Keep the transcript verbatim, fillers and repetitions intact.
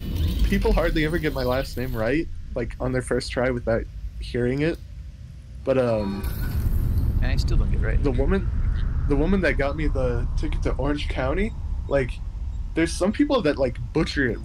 People hardly ever get my last name right, like on their first try without hearing it. But um, and I still don't get it right. The woman, the woman that got me the ticket to Orange County, like, there's some people that like butcher it